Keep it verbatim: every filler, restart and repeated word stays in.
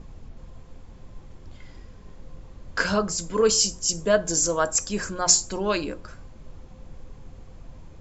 как сбросить тебя до заводских настроек